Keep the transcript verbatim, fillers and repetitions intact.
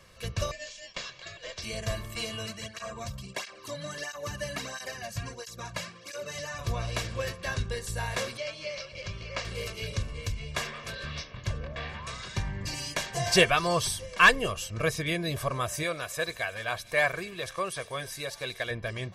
Que todo de tierra al cielo y de nuevo aquí, como el agua del mar a las nubes va, llueve el agua y vuelta a empezar. Oye, yeah, yeah, yeah, yeah, yeah. Llevamos años recibiendo información acerca de las terribles consecuencias que el calentamiento